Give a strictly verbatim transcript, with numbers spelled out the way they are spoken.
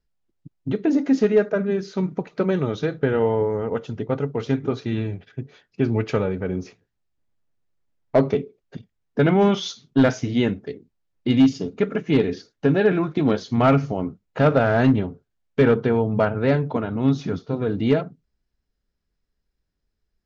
Yo pensé que sería tal vez un poquito menos, ¿eh? Pero ochenta y cuatro por ciento sí, sí es mucho la diferencia. Ok, tenemos la siguiente. Y dice, ¿qué prefieres? ¿Tener el último smartphone cada año, pero te bombardean con anuncios todo el día?